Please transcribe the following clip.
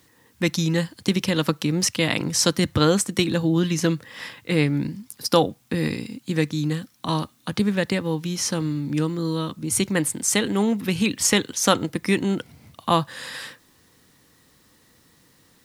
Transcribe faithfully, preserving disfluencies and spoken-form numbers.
vagina, det vi kalder for gennemskæring, så det bredeste del af hovedet ligesom øh, står øh, i vagina, og, og det vil være der, hvor vi som jordmødre, hvis ikke man sådan selv, nogen vil helt selv sådan begynde at